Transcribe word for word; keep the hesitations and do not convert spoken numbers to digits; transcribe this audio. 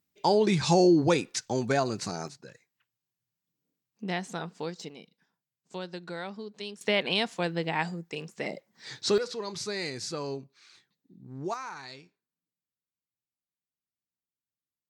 only hold weight on Valentine's Day. That's unfortunate for the girl who thinks that and for the guy who thinks that. So that's what I'm saying. So why